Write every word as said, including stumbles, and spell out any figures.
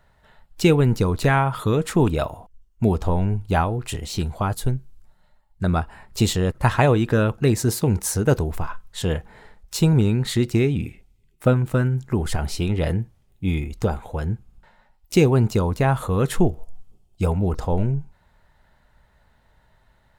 借问酒家何处有？牧童遥指杏花村。那么其实它还有一个类似宋词的读法，是清明时节雨，纷纷路上行人欲断魂。借问酒家何处有牧童？